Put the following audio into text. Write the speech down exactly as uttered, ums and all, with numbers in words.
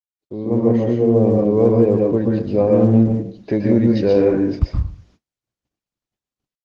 z'amashuri abanza bazajya gukora ikizamini gitegura icya leta.